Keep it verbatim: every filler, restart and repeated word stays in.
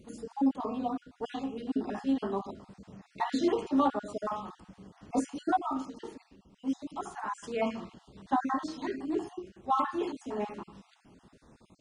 بس تكون طويلة واحد منهم يبقى فيها النطق. يعني شربت مرة صراحة بس دي مرة مش هتفرق مش هتأثر على السياحة فمعلش هدي نفسي وأعطيها سلامة.